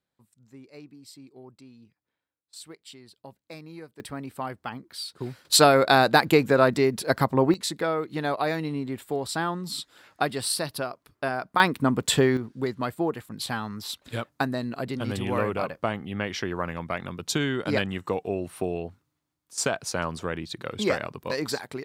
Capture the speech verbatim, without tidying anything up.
the A, B, C, or D switches of any of the twenty-five banks. Cool. So uh, that gig that I did a couple of weeks ago, you know, I only needed four sounds. I just set up uh, bank number two with my four different sounds. Yep. And then I didn't and need to worry about it. Bank, you make sure you're running on bank number two, and yep. then you've got all four set sounds ready to go straight yeah, out of the box. Exactly.